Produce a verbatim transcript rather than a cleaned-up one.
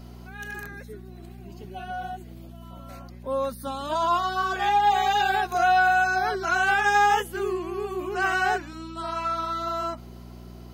ओ सारे